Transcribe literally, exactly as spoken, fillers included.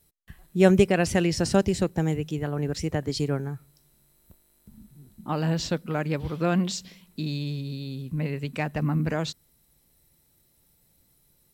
Jo em dic Araceli Sassot i soc també d'aquí de la Universitat de Girona. Hola, soc Glòria Bordons i m'he dedicat a Ambròs